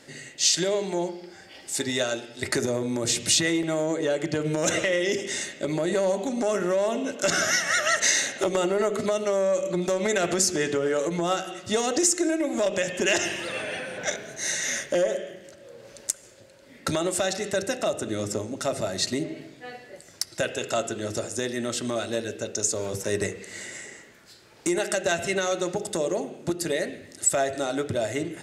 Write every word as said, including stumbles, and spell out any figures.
Shlomo frial likadom mos bsheno yagdem mohay moyo gumoron man nog man och de mina bussmed och jag ja det skulle nog vara bättre كمان فاشلي ترتقات اليوتو مقا فاشلي ترتقات اليوتو حزيلي نوش ما على الترتسو ثيدي إنا قداتينا عدو بقطورو بطرين فايتنا على إبراهيم